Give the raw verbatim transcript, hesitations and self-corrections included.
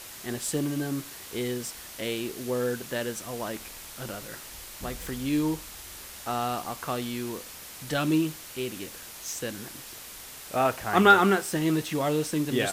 And a synonym is a word that is alike another. Like for you, uh, I'll call you dummy, idiot. Synonyms. Uh, kind I'm not. Of. I'm not saying that you are those things. I'm yeah. just